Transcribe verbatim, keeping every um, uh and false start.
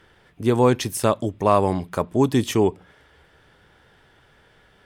Djevojčica u plavom kaputiću